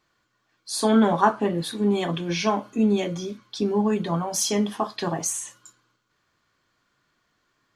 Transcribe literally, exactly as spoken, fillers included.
Son nom rappelle le souvenir de Jean Hunyadi qui mourut dans l'ancienne forteresse.